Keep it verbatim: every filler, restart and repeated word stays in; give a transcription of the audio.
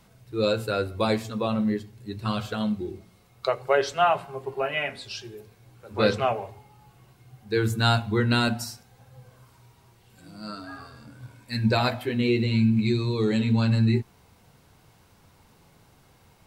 to us as Vaishnavanam Yathashambhu. Как Вайшнав мы поклоняемся Шиве, как Вайшнаву. There's not, we're not uh, indoctrinating you or anyone in the